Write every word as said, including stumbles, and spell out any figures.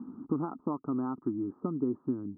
Perhaps I'll come after you someday soon.